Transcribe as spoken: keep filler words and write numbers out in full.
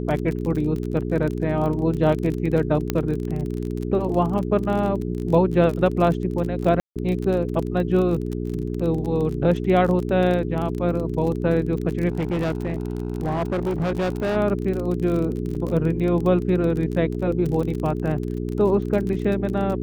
Packet food use करते रहते हैं और वो जाके सीधा डंप कर देते हैं। तो वहाँ पर ना बहुत ज़्यादा प्लास्टिक होने के कारण एक अपना जो तो वो डस्ट यार्ड होता है जहाँ पर बहुत सारे जो कचरे फेंके जाते हैं वहाँ पर भी भर जाता है, और फिर वो जो रिन्यूएबल फिर रिसाइकल भी हो नहीं पाता है। तो उस कंडीशन में ना